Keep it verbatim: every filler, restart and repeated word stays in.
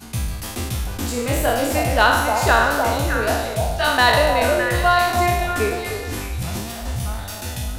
ਜਿਵੇਂ ਸਮੇਂ ਸਿਰ ਕਲਾਸ ਵਿੱਚ ਸ਼ਾਮਲ ਨਹੀਂ ਹੋਇਆ ਤਾਂ ਮੈਡਮ ਮੈਨੂੰ ਇਨਵਾਈਟ